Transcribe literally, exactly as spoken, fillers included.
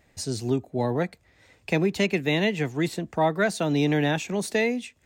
This is Luke Warwick. Can we take advantage of recent progress on the international stage?